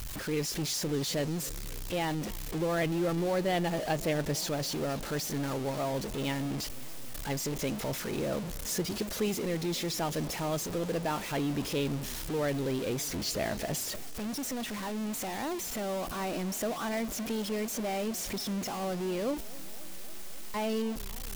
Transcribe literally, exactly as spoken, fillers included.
Creative Speech Solutions. And Lauren, you are more than a, a therapist to us. You are a person in our world, and I'm so thankful for you. So if you could please introduce yourself and tell us a little bit about how you became Lauren Lee, a speech therapist. Thank you so much for having me, Sarah. So I am so honored to be here today speaking to all of you. I